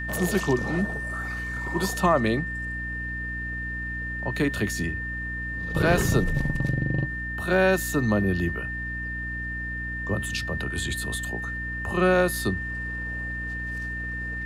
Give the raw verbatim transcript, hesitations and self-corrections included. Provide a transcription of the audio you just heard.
fünfzehn Sekunden. Gutes Timing. Okay, Trixie. Pressen. Pressen, meine Liebe. Ganz entspannter Gesichtsausdruck. Pressen.